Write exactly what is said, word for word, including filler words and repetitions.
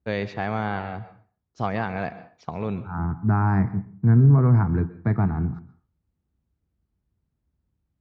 เคยใช้มาสองอย่างนั่นแหละสองรุ่นอ่าได้งั้นว่าเราถามลึกไปกว่านั้น